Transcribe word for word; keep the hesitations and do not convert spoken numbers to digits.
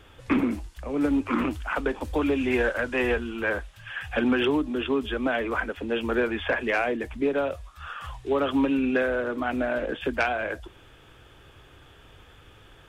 اولا حبيت نقول اللي هذا المجهود مجهود جماعي، واحنا في النجم الرياضي الساحلي عائله كبيره، ورغم معنا استدعاءات